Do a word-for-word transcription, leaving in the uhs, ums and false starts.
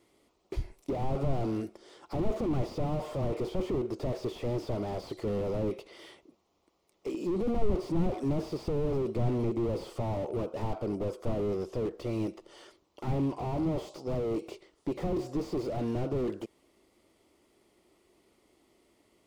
Yeah, I've, um, I know for myself, like, especially with the Texas Chainsaw Massacre, like, even though it's not necessarily Gun Media's fault what happened with Friday the thirteenth, I'm almost like, because this is another